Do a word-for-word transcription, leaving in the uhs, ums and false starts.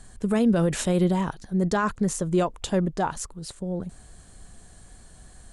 The rainbow had faded out, and the darkness of the October dusk was falling.